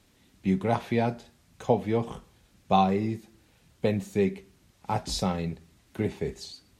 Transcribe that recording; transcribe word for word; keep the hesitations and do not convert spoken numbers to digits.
Biwgraffiad, cofiwch, baedd, benthyg at sain, Griffiths.